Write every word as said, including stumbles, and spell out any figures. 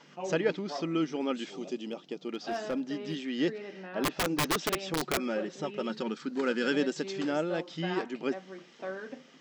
Salut à tous, le journal du foot et du mercato de ce samedi dix juillet. Les fans des deux sélections comme les simples amateurs de football avaient rêvé de cette finale qui, du Brésil...